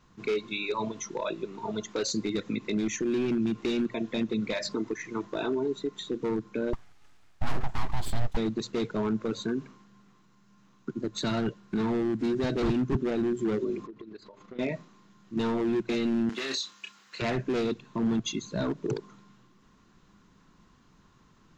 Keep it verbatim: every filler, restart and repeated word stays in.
kg, how much volume, how much percentage of methane. Usually in methane content in gas composition of biomass, it's about uh, I just take a one percent. That's all. Now these are the input values you are going to put in the software. Now you can just calculate how much is the output.